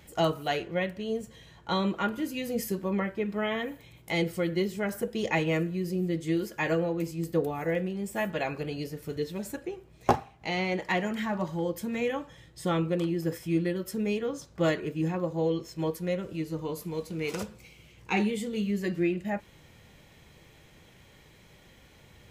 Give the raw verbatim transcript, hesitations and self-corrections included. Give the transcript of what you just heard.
of light red beans. Um, I'm just using supermarket brand. And for this recipe, I am using the juice. I don't always use the water I mean inside, but I'm going to use it for this recipe. And I don't have a whole tomato, so I'm going to use a few little tomatoes. But if you have a whole small tomato, use a whole small tomato. I usually use a green pepper.